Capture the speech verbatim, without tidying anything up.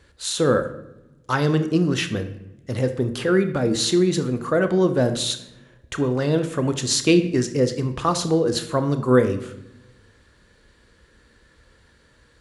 Sir, I am an Englishman and have been carried by a series of incredible events to a land from which escape is as impossible as from the grave.